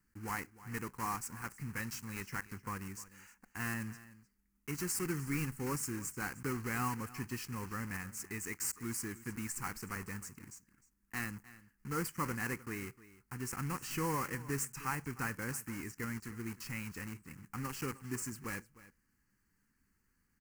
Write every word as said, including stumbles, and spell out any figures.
white middle class and have conventionally attractive bodies. And it just sort of reinforces that the realm of traditional romance is exclusive for these types of identities. And most problematically, I just, I'm not sure if this type of diversity is going to really change anything. I'm not sure if this is where